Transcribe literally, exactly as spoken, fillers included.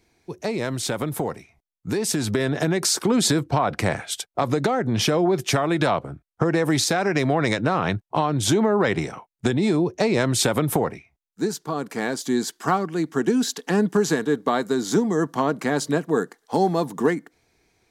A M seven forty. This has been an exclusive podcast of The Garden Show with Charlie Dobbin. Heard every Saturday morning at nine on Zoomer Radio, the new A M seven forty. This podcast is proudly produced and presented by the Zoomer Podcast Network, home of great